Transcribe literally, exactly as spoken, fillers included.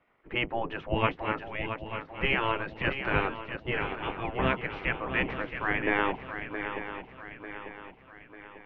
people just watched last week. Dion is just, uh, you know, a rocket ship of interest right now.